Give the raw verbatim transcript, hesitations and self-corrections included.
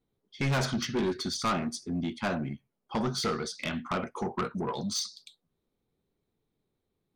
He has contributed to science in the academy, public service and private corporate worlds.